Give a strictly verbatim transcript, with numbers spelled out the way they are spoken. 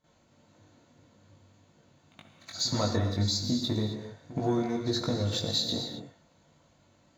смотреть мстители войны бесконечности